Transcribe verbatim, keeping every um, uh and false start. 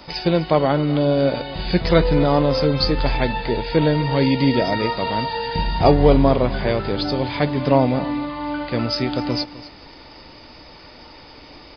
الفيلم طبعا فكرة ان انا اسوي موسيقى حق فيلم هاي جديدة علي، طبعا اول مرة في حياتي اشتغل حق دراما كموسيقى تصوير.